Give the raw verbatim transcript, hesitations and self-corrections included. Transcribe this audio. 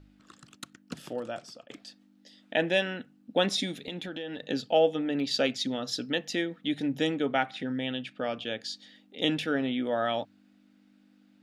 for that site. And then once you've entered in as all the many sites you want to submit to, you can then go back to your Manage Projects, enter in a U R L,